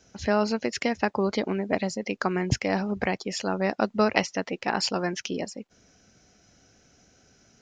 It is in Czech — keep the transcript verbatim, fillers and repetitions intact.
Filozofické fakultě Univerzity Komenského v Bratislavě odbor estetika a slovenský jazyk.